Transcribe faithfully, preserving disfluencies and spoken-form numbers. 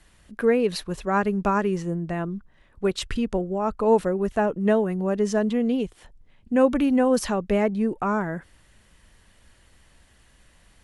graves with rotting bodies in them, which people walk over without knowing what is underneath. Nobody knows how bad you are.